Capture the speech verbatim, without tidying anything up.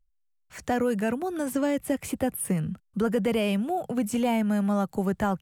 Второй гормон называется окситоцин. Благодаря ему выделяемое молоко выталкивает